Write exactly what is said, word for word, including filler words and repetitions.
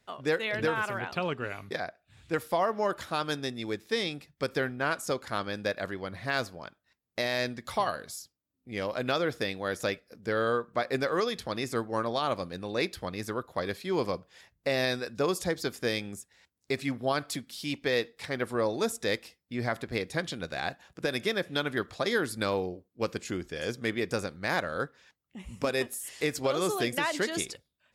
Oh, they're, they are they're, not around. The Telegram. Yeah. They're far more common than you would think, but they're not so common that everyone has one. And cars. You know, another thing where it's like there, but in the early twenties, there weren't a lot of them. In the late twenties, there were quite a few of them. And those types of things, if you want to keep it kind of realistic, you have to pay attention to that. But then again, if none of your players know what the truth is, maybe it doesn't matter. But it's it's one of those things like that's tricky. Just,